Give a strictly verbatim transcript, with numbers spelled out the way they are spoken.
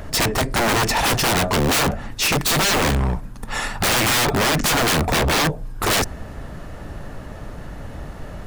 재테크를 잘할 줄 알았거든요. 쉽지가 않아요. 아이가 월등히 많고